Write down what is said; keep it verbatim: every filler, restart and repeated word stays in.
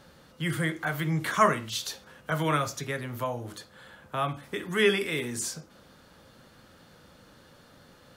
You have encouraged everyone else to get involved. Um, it really is